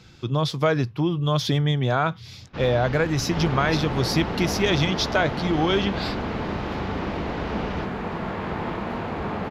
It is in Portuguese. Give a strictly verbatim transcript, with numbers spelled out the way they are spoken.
do nosso Vale Tudo, do nosso M M A. É, agradecer demais a você, porque se a gente está aqui hoje...